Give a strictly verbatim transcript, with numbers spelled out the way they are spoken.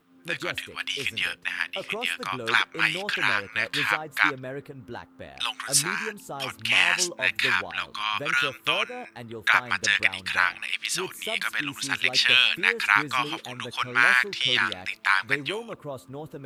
แต่ก็ถือว่าดีขึ้นเยอะนะฮะดีขึ้นเยอะก็กลับมาอีกครั้งนะครับกับลงทุนศาสตร์พอดแคสต์นะครับแล้วก็เริ่มต้นกลับมาเจอกันอีกครั้งในเอพิโซดนี้ก็เป็นลงทุนศาสตร์เลคเชอร์นะครับก็ขอบคุณทุกคนมากที่ยังติดตามกันอยู่